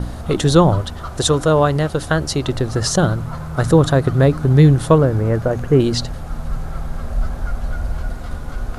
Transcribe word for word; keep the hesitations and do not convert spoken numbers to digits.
It was odd that although I never fancied it of the sun, I thought I could make the moon follow me as I pleased.